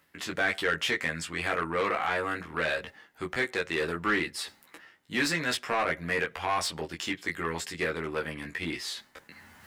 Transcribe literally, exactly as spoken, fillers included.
To the backyard chickens, we had a Rhode Island Red who picked at the other breeds. Using this product made it possible to keep the girls together living in peace.